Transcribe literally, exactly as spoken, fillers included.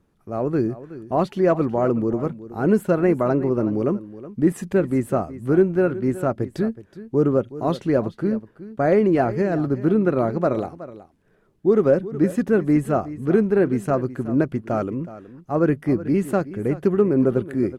அதாவது ஆஸ்திரேலியாவில் வாழும் ஒருவர் அனுசரணை வழங்குவதன் மூலம் விசிட்டர் விசா, விருந்தினர் விசா பெற்று ஒருவர் ஆஸ்திரேலியாவுக்கு பயணியாக அல்லது விருந்தினராக வரலாம். ஒருவர் விசிட்டர் விசா, விருந்தினர் விசாவுக்கு விண்ணப்பித்தாலும் அவருக்கு விசா கிடைத்துவிடும் என்பதற்கு